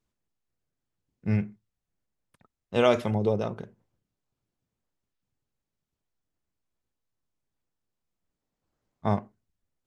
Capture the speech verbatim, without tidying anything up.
امم. ايه رايك في الموضوع ده او كده؟ اه.